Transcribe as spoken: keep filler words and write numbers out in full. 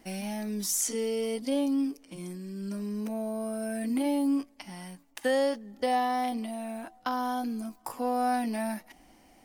am sitting in the morning at the diner on the corner,